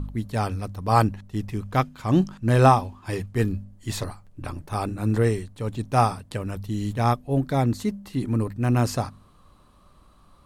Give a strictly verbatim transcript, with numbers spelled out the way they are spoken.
วิจารณ์รัฐบาลที่ถือกักขังในลาวให้เป็นอิสระดังทานอันเรจอจิต้าเจ้าหน้าที่จากองค์การสิทธิมนุษย์นานาชาติ